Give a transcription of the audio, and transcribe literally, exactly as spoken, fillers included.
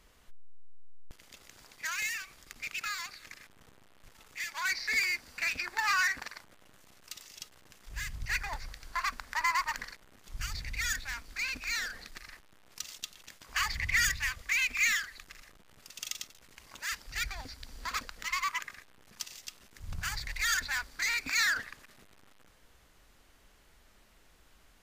Here I am, Mickey Mouse. M I C K E Y. That tickles. Musketeers have big ears. Musketeers have big ears. That tickles. Musketeers have big ears.